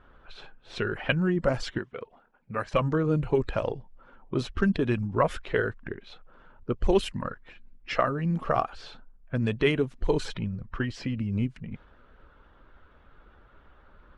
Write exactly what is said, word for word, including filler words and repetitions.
Sir Henry Baskerville, Northumberland Hotel, was printed in rough characters, the postmark Charing Cross, and the date of posting the preceding evening.